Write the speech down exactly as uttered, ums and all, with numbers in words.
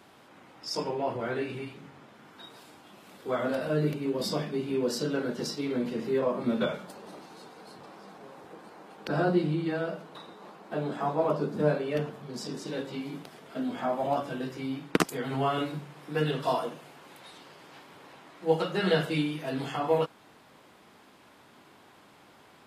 صلى الله عليه وعلى آله وصحبه وسلم تسليما كثيرا. أما بعد، فهذه هي المحاضرة الثانية من سلسلة المحاضرات التي بعنوان من القائل. وقدمنا في المحاضرة